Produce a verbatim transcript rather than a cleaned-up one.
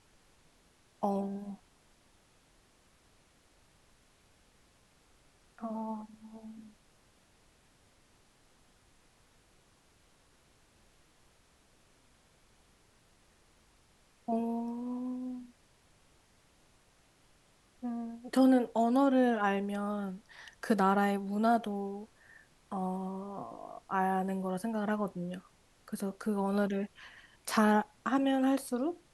어, 어, 어, 음, 저는 언어를 알면 그 나라의 문화도 어, 아는 거라 생각을 하거든요. 그래서 그 언어를 잘 하면 할수록